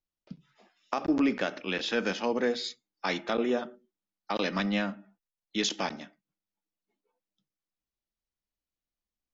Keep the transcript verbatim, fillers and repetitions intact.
Ha publicat les seves obres a Itàlia, Alemanya i Espanya.